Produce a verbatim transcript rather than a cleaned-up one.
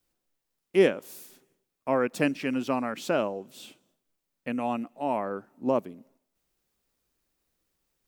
if our attention is on ourselves and on our loving.